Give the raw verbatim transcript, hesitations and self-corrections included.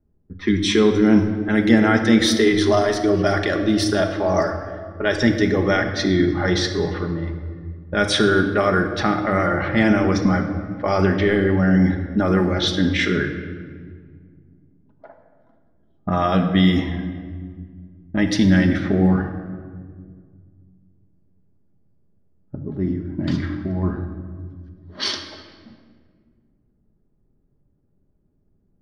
two children. And again, I think stage lies go back at least that far, but I think they go back to high school for me. That's her daughter, uh, Hannah, with my father, Jerry, wearing another Western shirt. Uh, it'd be nineteen ninety-four, I believe, ninety-four.